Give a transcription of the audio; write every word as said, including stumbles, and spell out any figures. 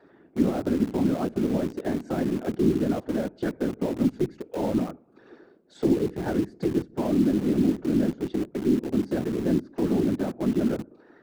You know, I will inform you as to the voice and silent again, then after that check the problem fixed or not. So if you're having still this problem, then we move to the next question. Again, open Saturday, then scroll down and tap on general.